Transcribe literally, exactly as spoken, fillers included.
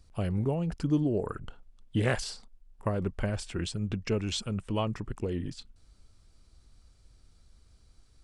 I am going to the Lord. Yes, cried the pastors and the judges and philanthropic ladies.